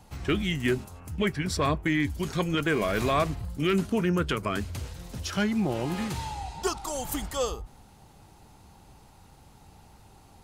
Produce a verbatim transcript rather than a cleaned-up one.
เฉิงอีเยียนไม่ถึงสามปีคุณทำเงินได้หลายล้านเงินพวกนี้มาจากไหนใช้หมองดิ The Goldfinger